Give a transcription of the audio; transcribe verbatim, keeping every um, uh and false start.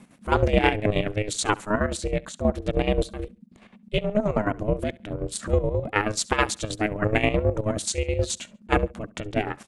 From the agony of these sufferers, he extorted the names of innumerable victims who, as fast as they were named, were seized and put to death.